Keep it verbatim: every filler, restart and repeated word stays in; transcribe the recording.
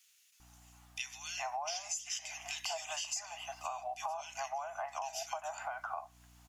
Wir wollen, wir wollen schließlich kein natürliches Europa, wir wollen ein Europa der Völker.